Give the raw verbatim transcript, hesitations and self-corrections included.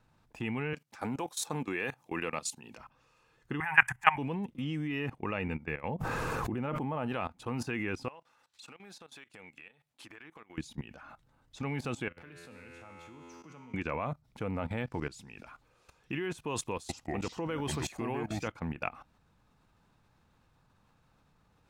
팀을 단독 선두에 올려놨습니다. 그리고 현재 득점 부문 이 위에 올라 있는데요. 우리나라뿐만 아니라 전 세계에서 손흥민 선수의 경기에 기대를 걸고 있습니다. 손흥민 선수의 펠리선을 잠시 후 축구 전문 기자와 전망해 보겠습니다. 일요일 스포츠 플러스 먼저 프로배구 소식으로 시작합니다.